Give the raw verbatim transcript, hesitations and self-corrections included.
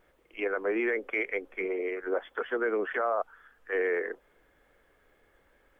y en la medida en que en que la situación denunciada eh,